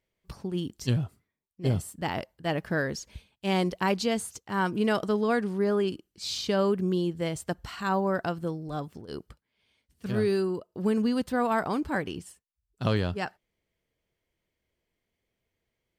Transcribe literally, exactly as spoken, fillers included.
completeness yeah. yeah. that that occurs. And I just, um, you know, the Lord really showed me this, the power of the love loop through yeah. when we would throw our own parties. Oh, yeah. Yep.